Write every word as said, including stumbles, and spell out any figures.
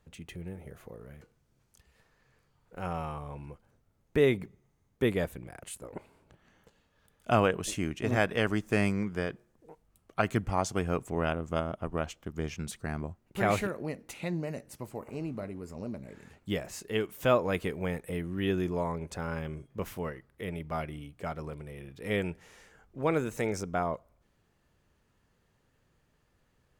what you tune in here for, right? Um, big, big effing match, though. Oh, it was huge. It had everything that I could possibly hope for out of uh, a Rush Division scramble. Pretty Cal- sure it went ten minutes before anybody was eliminated. Yes, it felt like it went a really long time before anybody got eliminated. And one of the things about